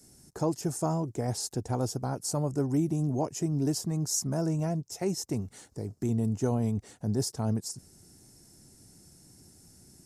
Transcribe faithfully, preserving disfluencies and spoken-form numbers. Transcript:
culture file guests to tell us about some of the reading, watching, listening, smelling and tasting they've been enjoying. And this time it's